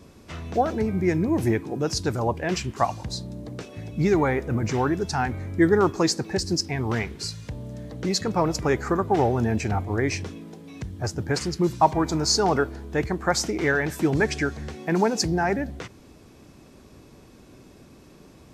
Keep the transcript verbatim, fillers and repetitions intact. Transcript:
Or it may even be a newer vehicle that's developed engine problems. Either way, the majority of the time, you're going to replace the pistons and rings. These components play a critical role in engine operation. As the pistons move upwards in the cylinder, they compress the air and fuel mixture, and when it's ignited,